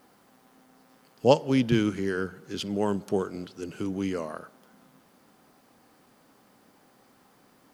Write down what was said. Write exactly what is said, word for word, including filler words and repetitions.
What we do here is more important than who we are.